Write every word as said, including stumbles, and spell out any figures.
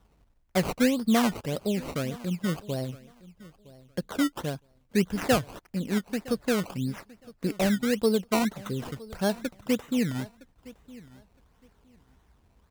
a skilled master also in his way, a creature who possessed in equal proportions the enviable advantages of perfect good humour